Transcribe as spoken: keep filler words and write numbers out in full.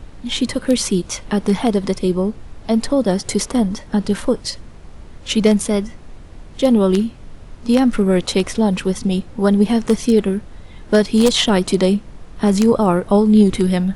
She took her seat at the head of the table and told us to stand at the foot. She then said, "Generally, the Emperor takes lunch with me when we have the theater, but he is shy today, as you are all new to him."